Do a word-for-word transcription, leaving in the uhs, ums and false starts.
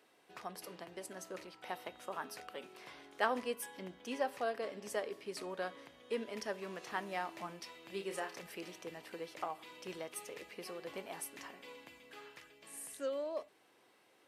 bekommst, um dein Business wirklich perfekt voranzubringen. Darum geht es in dieser Folge, in dieser Episode, im Interview mit Tanja und wie gesagt, empfehle ich dir natürlich auch die letzte Episode, den ersten Teil. So,